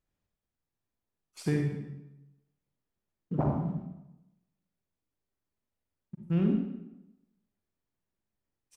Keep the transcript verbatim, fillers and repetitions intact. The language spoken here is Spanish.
Sí. Ujú, ujú.